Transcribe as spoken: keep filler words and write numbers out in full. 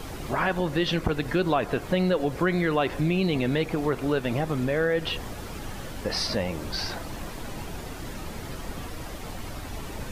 Rival vision for the good life, the thing that will bring your life meaning and make it worth living. Have a marriage that sings.